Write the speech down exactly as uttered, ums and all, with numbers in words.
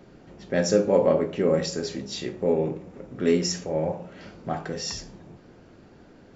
Spencer bought Barbecued Oysters with Chipotle Glaze For Markus